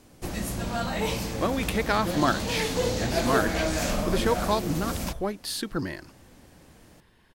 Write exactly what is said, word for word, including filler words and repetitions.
It's the ballet. Well, we kick off March, yes, March, with a show called Not Quite Superman.